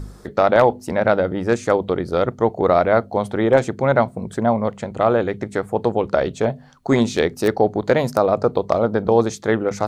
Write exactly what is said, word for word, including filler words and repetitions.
proiectarea, obținerea de avize și autorizări, procurarea, construirea și punerea în funcțiune a unor centrale electrice fotovoltaice cu injecție cu o putere instalată totală de douăzeci și trei virgulă șase